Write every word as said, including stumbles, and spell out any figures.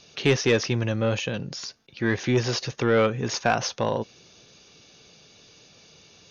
Casey has human emotions. He refuses to throw his fastball.